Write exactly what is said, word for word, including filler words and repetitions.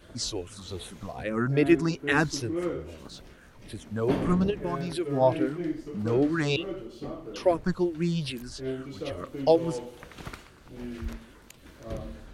sources of supply are admittedly absent from Mars, which has no permanent bodies of water, no rain, tropical regions which are almost